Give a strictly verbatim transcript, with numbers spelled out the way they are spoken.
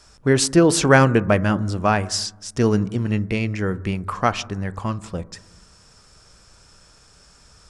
We are still surrounded by mountains of ice, still in imminent danger of being crushed in their conflict.